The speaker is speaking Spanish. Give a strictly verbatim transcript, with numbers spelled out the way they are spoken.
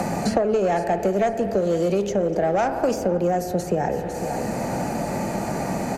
Solea, catedrático de Derecho del Trabajo y Seguridad Social.